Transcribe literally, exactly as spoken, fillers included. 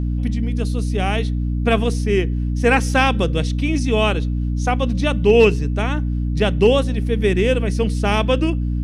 de mídias sociais para você. Será sábado, às quinze horas. Sábado, dia doze, tá? Dia doze de fevereiro, vai ser um sábado.